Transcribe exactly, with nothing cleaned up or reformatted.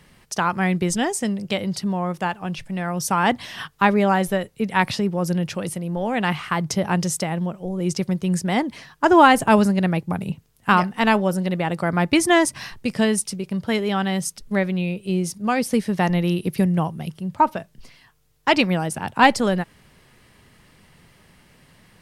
start my own business and get into more of that entrepreneurial side, I realized that it actually wasn't a choice anymore, and I had to understand what all these different things meant. Otherwise, I wasn't going to make money. Um, yeah. And I wasn't going to be able to grow my business because, to be completely honest, revenue is mostly for vanity if you're not making profit. I didn't realize that. I had to learn that.